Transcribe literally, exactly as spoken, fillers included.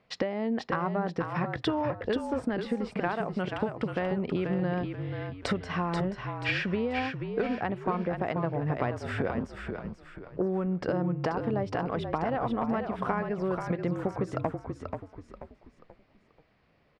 Stellen, aber de facto ist es natürlich gerade auf einer strukturellen Ebene total schwer, irgendeine Form der Veränderung herbeizuführen. Und ähm, da vielleicht an euch beide auch nochmal die Frage, so jetzt mit dem Fokus auf